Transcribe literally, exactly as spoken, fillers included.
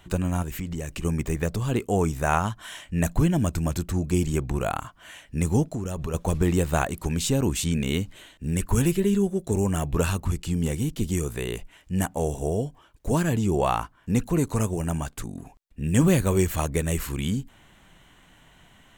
tana na thibidi ya kilomita ithatu hari o ithaa na kwina matu matutungeirie mbura ni gukura mbura kwambiria thaa ikumi cia rucini ni kweregereirwo gukorwo na mbura hakuhi kiumia giki giothe na oho kwara riua ni kurikoragwo na matu ni wega wibange na iburi